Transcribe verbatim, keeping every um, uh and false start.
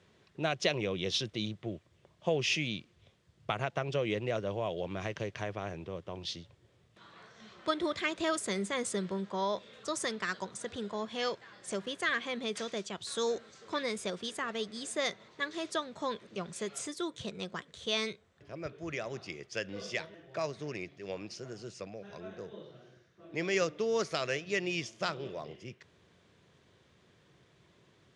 那酱油也是第一步，后续把它当作原料的话，我们还可以开发很多的东西。本土大豆生产成本高，做成加工食品過後，消費者係唔係做得接受？可能消費者嘅意識，能係掌控糧食自主權嘅關鍵。他們不了解真相，告訴你我們吃的是什麼黃豆，你們有多少人願意上網去？